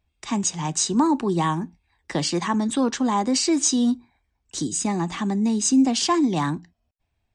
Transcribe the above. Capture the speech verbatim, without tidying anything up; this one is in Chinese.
看起来其貌不扬，可是他们做出来的事情体现了他们内心的善良。